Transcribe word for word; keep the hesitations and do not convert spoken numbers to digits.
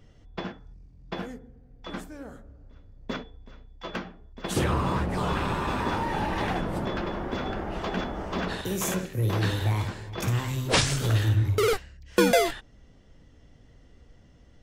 Hey, who's there? Is it really that time again?